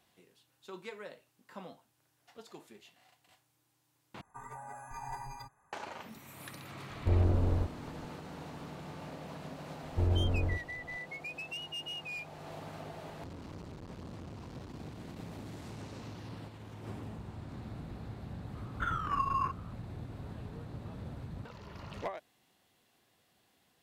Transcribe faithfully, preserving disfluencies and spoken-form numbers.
is. So get ready. Come on. Let's go fishing.